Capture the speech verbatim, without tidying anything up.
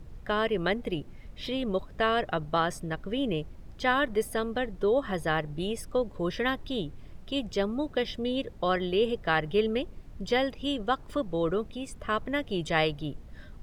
कार्य मंत्री श्री मुख्तार अब्बास नकवी ने चार दिसंबर दो हज़ार बीस को घोषणा की कि जम्मू कश्मीर और लेह कारगिल में जल्द ही वक्फ बोर्डों की स्थापना की जाएगी